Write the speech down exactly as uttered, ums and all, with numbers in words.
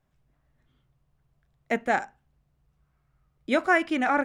että joka ikinen